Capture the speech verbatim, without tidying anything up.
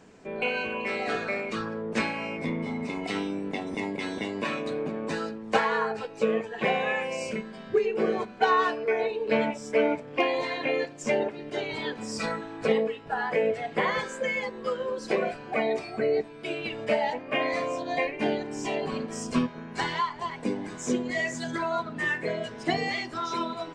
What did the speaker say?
We will vibrate, it's the planetary dance. Everybody that has their moves would win with the red resonance. It's back, see there's a Roman America.